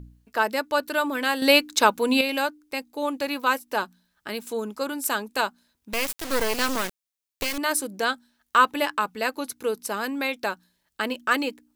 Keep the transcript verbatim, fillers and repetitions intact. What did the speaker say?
एकादें पत्र म्हणा लेख छापून येयलो तें कोण तरी वाचता आनी फोन करून सांगता बेस्ट बरयलां म्हण तेन्ना सुद्दां आपल्या आपल्याकूच प्रोत्साहन मेळटा आनी आनीक